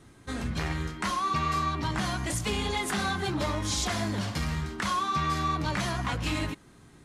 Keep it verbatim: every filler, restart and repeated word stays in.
All my love, this feelings of emotion. All my love, I give you.